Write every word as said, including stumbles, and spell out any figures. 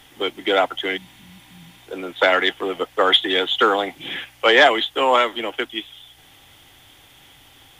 but a good opportunity. And then Saturday for the varsity as Sterling. But yeah, we still have, you know, fifty,